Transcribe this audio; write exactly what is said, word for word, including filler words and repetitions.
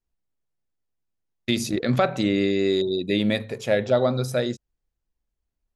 Sì, sì, e infatti devi mettere, cioè già quando stai